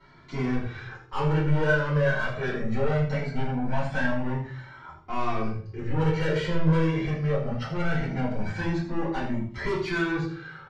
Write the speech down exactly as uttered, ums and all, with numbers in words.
And I'm going to be down there after enjoying Thanksgiving with my family. Um, if you want to catch Shinblade, hit me up on Twitter, hit me up on Facebook. I do pictures,